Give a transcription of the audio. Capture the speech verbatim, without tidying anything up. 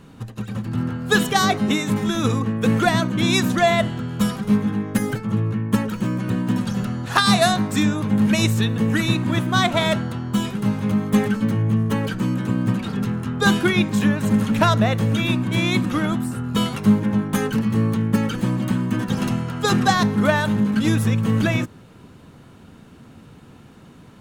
The sky is blue, the ground is red. I undo masonry with my head. The creatures come at me in groups. The background music plays.